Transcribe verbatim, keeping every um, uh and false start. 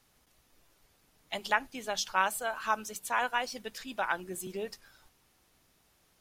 Entlang dieser Straße haben sich zahlreiche Betriebe angesiedelt.